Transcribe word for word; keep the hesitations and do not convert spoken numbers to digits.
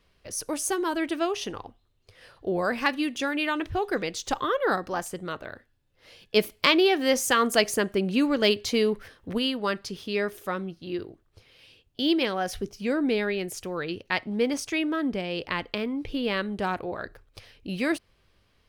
or some other devotional? Or have you journeyed on a pilgrimage to honor our Blessed Mother? If any of this sounds like something you relate to, we want to hear from you. Email us with your Marian story at ministry monday at n p m dot org. Your